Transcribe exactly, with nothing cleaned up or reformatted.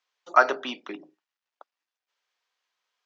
other people.